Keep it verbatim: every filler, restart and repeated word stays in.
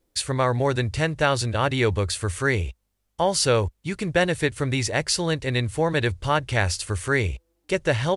from our more than ten thousand audiobooks for free. Also, you can benefit from these excellent and informative podcasts for free. Get the help